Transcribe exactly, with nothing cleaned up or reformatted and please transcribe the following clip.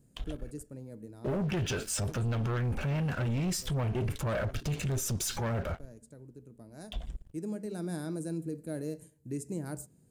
purchase பண்ணீங்க அப்படினா all digits of the numbering plan are used to identify a particular subscriber extra கொடுத்துட்டு இருப்பாங்க. இது மட்டும் இல்லாம Amazon, Flipkart, Disney Hotstar